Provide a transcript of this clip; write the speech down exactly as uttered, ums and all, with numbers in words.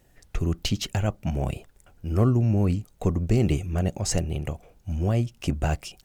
Torotich Arap Moi, nolu Moi kod bende mane osenindo Mwai Kibaki.